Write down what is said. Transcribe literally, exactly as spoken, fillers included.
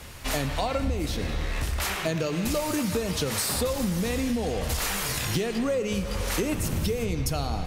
and automation, and a loaded bench of so many more. Get ready, it's game time.